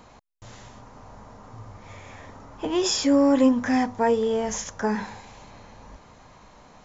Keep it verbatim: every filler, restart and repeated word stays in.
веселенькая поездка